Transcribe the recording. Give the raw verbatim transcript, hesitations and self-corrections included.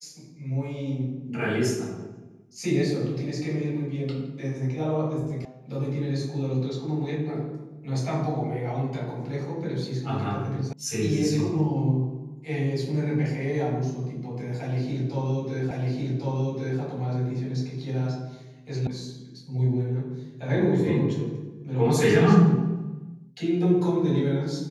muy sí, eso, tú tienes que medir muy bien desde qué lado desde qué dónde tiene el escudo el otro, es como muy bueno, no es tampoco mega ultra complejo, pero sí es como que te Ajá. hace pensar. Y es Sí. como, eh, es un R P G al uso, tipo, te deja elegir todo, te deja elegir todo, te deja tomar las decisiones que quieras, es es es muy buena. La verdad que me gustó Okey. mucho, me lo ¿Cómo se pasé, sí, llama? sí. Kingdom Come: Deliverance.